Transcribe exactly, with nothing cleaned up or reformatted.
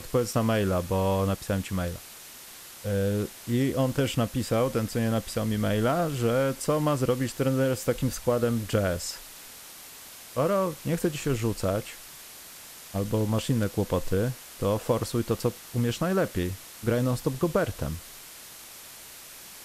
odpowiedz na maila, bo napisałem ci maila. I on też napisał, ten co nie napisał mi maila, że co ma zrobić trener z takim składem jazz. Skoro nie chce ci się rzucać, albo masz inne kłopoty, to forsuj to, co umiesz najlepiej. Graj non-stop Gobertem.